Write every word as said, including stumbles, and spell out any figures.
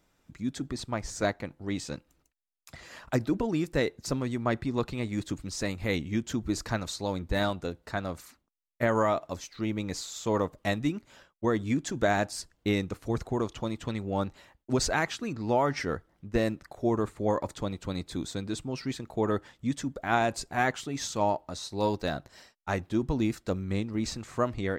YouTube is my second reason. I do believe that some of you might be looking at YouTube and saying, hey, YouTube is kind of slowing down. The kind of era of streaming is sort of ending, where YouTube ads in the fourth quarter of twenty twenty-one was actually larger than quarter four of twenty twenty-two. So in this most recent quarter, YouTube ads actually saw a slowdown. I do believe the main reason from here